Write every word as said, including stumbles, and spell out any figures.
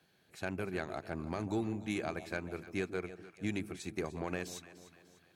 Alexander yang akan manggung di Alexander Theatre, University of Monash.